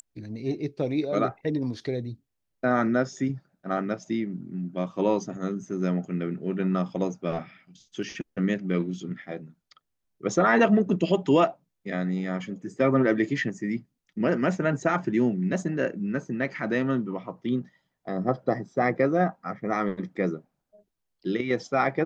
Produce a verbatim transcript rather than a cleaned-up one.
يعني ايه ايه الطريقة اللي فلا تحل المشكلة دي؟ انا عن نفسي انا عن نفسي بقى خلاص، احنا لسه زي ما كنا بنقول ان خلاص بقى السوشيال ميديا بقى جزء من حياتنا. بس انا عايزك ممكن تحط وقت يعني عشان تستخدم الابلكيشنز دي. م- مثلا ساعه في اليوم. الناس الناس الناجحه دايما بيبقوا حاطين انا هفتح الساعه كذا عشان اعمل كذا، اللي هي الساعه كذا